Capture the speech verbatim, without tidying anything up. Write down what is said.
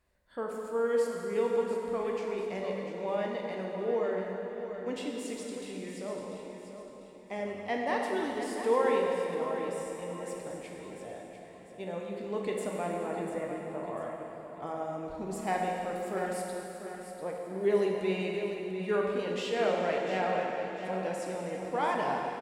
Her first real book of poetry, and it won an award when she was sixty-two years old. And and that's really the story of the artists in this country. Is that, you know, you can look at somebody like Zanny Carr, um, who's having her first, like, really big European show right now at Fondazione Prada.